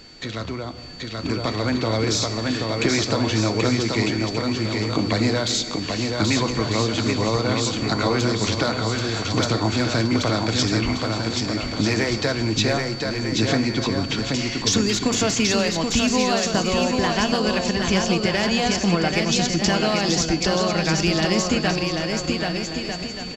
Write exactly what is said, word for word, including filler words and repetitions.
legislatura, legislatura del Parlamento a la vez, Parlamento a la vez, que hoy estamos inaugurando y que, inaugurando y que compañeras, compañeras, amigos procuradores y procuradoras, acabáis de depositar vuestra confianza en mí para presidir. Nerea Etxea, defendi tu conducto. Su discurso ha sido emotivo, ha estado plagado de referencias literarias, como la que hemos escuchado al escritor Gabriel Aresti.